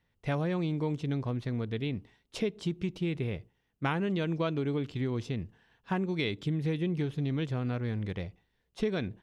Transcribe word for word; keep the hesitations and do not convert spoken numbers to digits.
대화형 인공지능 검색 모델인 챗지피티에 대해 많은 연구와 노력을 기울여오신 한국의 김세준 교수님을 전화로 연결해 최근